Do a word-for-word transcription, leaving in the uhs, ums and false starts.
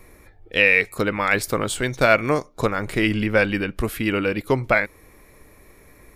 e con le milestone al suo interno, con anche i livelli del profilo e le ricompense.